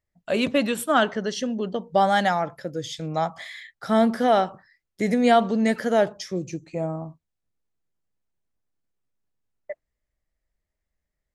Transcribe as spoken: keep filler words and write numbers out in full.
Ayıp ediyorsun, arkadaşım burada, bana ne arkadaşından. Kanka dedim ya, bu ne kadar çocuk ya.